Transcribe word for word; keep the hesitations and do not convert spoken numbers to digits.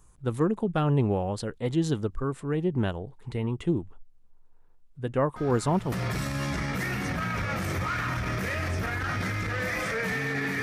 The vertical bounding walls are edges of the perforated metal containing tube. The dark horizontal